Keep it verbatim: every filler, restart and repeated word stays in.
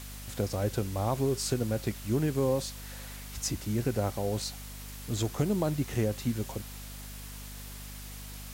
auf der Seite Marvel Cinematic Universe. Ich zitiere daraus: So könne man die kreative Kon